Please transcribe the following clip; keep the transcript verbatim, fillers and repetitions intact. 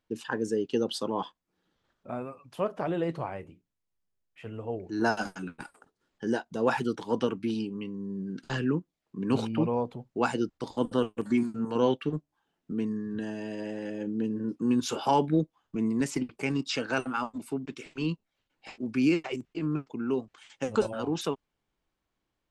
في حاجة زي كده بصراحة. أنا اتفرجت عليه لقيته عادي، مش اللي هو. لا لا لا، ده واحد اتغدر بيه من أهله، من من أخته. مراته. واحد اتغدر بيه من مراته، من آه، من من صحابه، من الناس اللي كانت شغالة معاه المفروض بتحميه، وبينتقم من كلهم. هي قصة اه. مهروسة